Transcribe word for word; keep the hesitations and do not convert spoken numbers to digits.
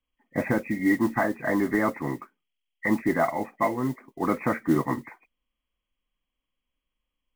erfährt sie jedenfalls eine Wertung, entweder aufbauend oder zerstörend.